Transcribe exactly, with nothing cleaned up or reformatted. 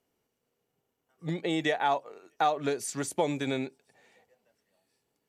media out, outlets responding and